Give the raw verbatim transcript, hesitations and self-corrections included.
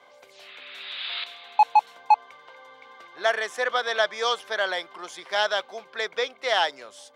La Reserva de la Biosfera La Encrucijada cumple veinte años